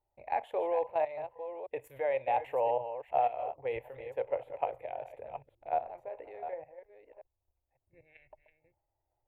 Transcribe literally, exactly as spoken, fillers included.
actual role playing, it's a very natural uh, way for me to approach the podcast. And uh, I'm glad that you agree.